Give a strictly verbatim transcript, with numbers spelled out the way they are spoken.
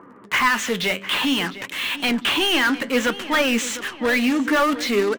passage at camp. And camp is a place where you go to